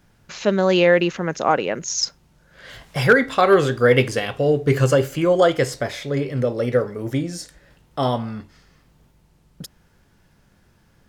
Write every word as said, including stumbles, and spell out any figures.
familiarity from its audience. Harry Potter is a great example because I feel like, especially in the later movies, um,